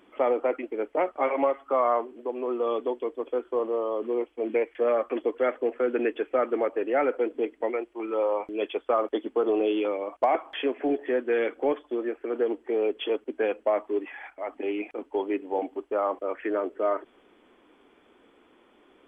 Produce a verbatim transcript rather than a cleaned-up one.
s-a arătat interesat. A rămas ca domnul doctor profesor Dorin Frunde să întocmească un fel de necesar de materiale pentru echipamentul necesar echipării unei pat și în funcție de costuri să vedem ce câte paturi A T I COVID vom putea finanța.